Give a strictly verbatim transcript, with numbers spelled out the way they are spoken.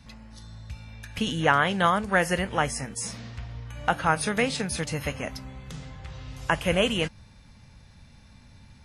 P E I non-resident license, a conservation certificate, a Canadian